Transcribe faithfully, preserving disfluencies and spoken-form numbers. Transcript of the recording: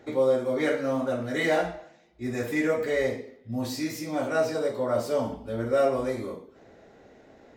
del gobierno de Almería y deciros que muchísimas gracias de corazón, de verdad lo digo.